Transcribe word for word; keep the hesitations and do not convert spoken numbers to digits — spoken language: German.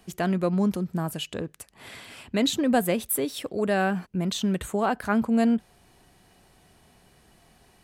sich dann über Mund und Nase stülpt. Menschen über sechzig oder Menschen mit Vorerkrankungen